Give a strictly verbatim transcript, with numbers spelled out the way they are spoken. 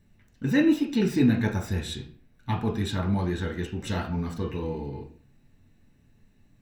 δεν είχε κληθεί να καταθέσει από τις αρμόδιες αρχές που ψάχνουν αυτό το,